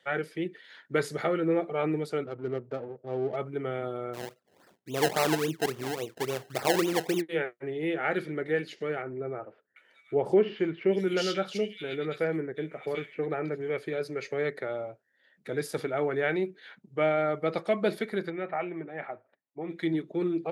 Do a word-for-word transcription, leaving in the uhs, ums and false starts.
عارف فيه، بس باحاول إن أنا أقرا عنه مثلًا قبل ما أبدأه أو قبل ما ما أروح أعمل interview أو كده، باحاول إن أنا أكون يعني إيه، عارف المجال شوية عن اللي أنا أعرفه، وأخُش الشغل اللي أنا داخله، لإن أنا فاهم إنّك أنت حوار الشغل عندك بيبقى فيه أزمة شوية ك كلسه في الأول يعني، ب باتقبّل فكرة إن أنا أتعلّم من أي حد، ممكن يكون